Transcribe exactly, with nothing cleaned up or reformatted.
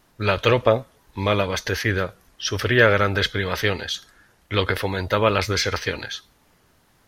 La tropa, mal abastecida, sufría grandes privaciones, lo que fomentaba las deserciones.